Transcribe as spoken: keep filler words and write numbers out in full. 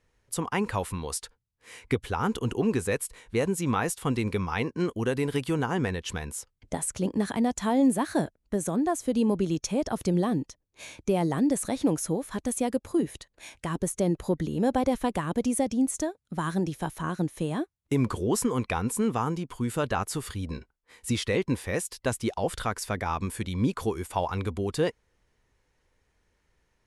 zum Einkaufen musst. Geplant und umgesetzt werden sie meist von den Gemeinden oder den Regionalmanagements. Das klingt nach einer tollen Sache, besonders für die Mobilität auf dem Land. Der Landesrechnungshof hat das ja geprüft. Gab es denn Probleme bei der Vergabe dieser Dienste? Waren die Verfahren fair? Im Großen und Ganzen waren die Prüfer da zufrieden. Sie stellten fest, dass die Auftragsvergaben für die Mikro-ÖV-Angebote